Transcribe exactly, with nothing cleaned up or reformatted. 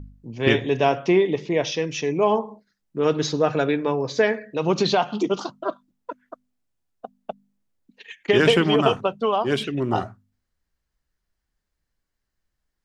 ולדעתי, לפי השם שלו, מאוד מסובך להבין מה הוא עושה, למרות ששאלתי אותך. יש אמונה, יש אמונה.